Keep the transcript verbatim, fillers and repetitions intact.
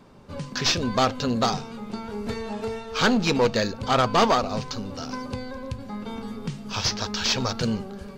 Kışın Bartın'da hangi model araba var altında? Hasta taşımadın,